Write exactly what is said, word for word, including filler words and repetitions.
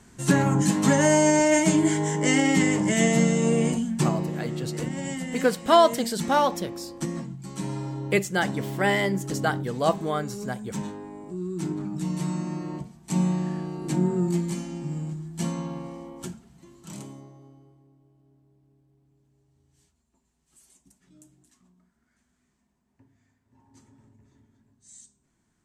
Politics, I just did. Because politics is politics. It's not your friends, it's not your loved ones, it's not your...